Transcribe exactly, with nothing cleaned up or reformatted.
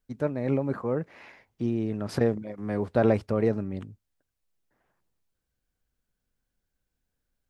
Keaton es lo mejor y no sé, me, me gusta la historia también.